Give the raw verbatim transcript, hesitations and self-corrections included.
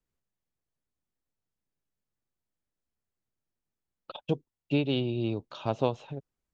가족끼리 가서 살,